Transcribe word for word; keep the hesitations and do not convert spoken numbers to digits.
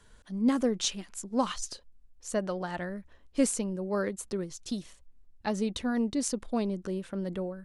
"Another chance lost," said the latter, hissing the words through his teeth, as he turned disappointedly from the door.